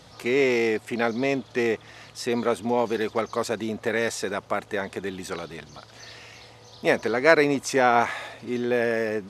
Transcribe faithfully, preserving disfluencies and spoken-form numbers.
che finalmente sembra smuovere qualcosa di interesse da parte anche dell'Isola d'Elba. Niente, la gara inizia il